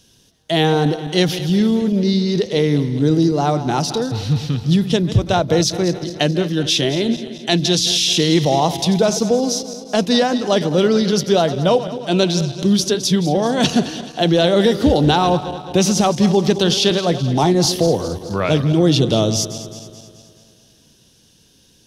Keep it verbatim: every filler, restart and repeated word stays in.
And if you need a really loud master, you can put that basically at the end of your chain and just shave off two decibels at the end. Like literally just be like, nope, and then just boost it two more and be like, okay, cool. Now this is how people get their shit at like minus four, right. Like Noisia does.